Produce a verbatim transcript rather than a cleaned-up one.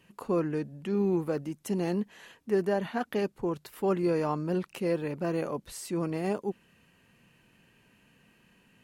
کل دو و دیتنن ده در حق پورتفولیو یا ملک ربر اپسیونه و